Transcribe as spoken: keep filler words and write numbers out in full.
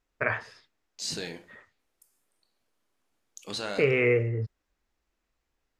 Tras. Sí. O sea, Eh,